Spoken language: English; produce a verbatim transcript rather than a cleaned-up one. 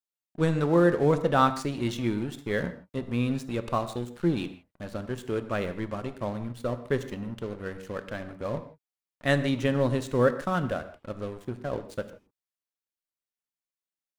When the word orthodoxy is used here, it means the Apostles' Creed, as understood by everybody calling himself Christian until a very short time ago, and the general historic conduct of those who held such